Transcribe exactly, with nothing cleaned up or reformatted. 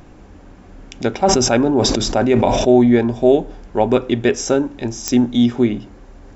The class assignment was to study about Ho Yuen Hoe, Robert Ibbetson and Sim Yi Hui.